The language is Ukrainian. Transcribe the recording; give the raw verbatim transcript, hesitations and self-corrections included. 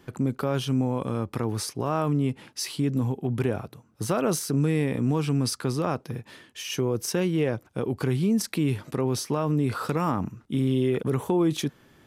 як ми кажемо, православні, східного обряду. Зараз ми можемо сказати, що це є український православний храм. І враховуючи